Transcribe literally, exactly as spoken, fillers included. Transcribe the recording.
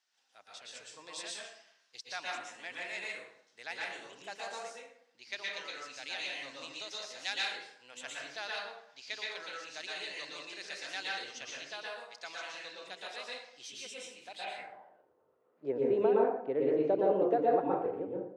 a pesar de sus promesas, estamos en el primer de enero del año dos mil catorce, dijeron que lo licitarían en dos mil doce a finales, no se ha licitado, dijeron que lo licitarían en dos mil trece a finales, no se ha licitado, estamos en el dos mil catorce y sigue sin licitarse. Y encima quieren licitar un hospital más pequeño.